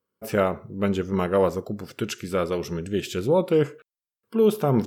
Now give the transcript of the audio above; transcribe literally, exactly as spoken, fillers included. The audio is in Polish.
Akcja będzie wymagała zakupu wtyczki za załóżmy dwieście złotych, plus tam